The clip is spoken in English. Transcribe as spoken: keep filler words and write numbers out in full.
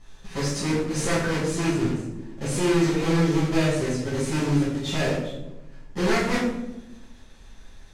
was to the separate seasons, a series of hymns and verses for the seasons of the church. The record